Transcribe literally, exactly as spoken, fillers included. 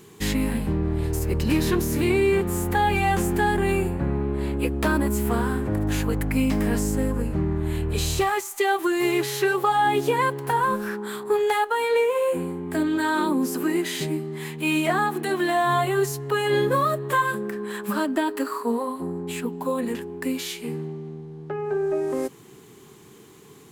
Світлішим світ стає старий, і танець факт швидкий, красивий, і щастя вишиває птах у неба й літа на узвиші. І я вдивляюсь пильно так, вгадати хочу колір тиші.